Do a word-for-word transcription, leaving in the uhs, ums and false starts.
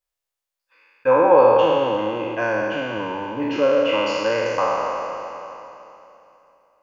The word Germany and E U literally translates by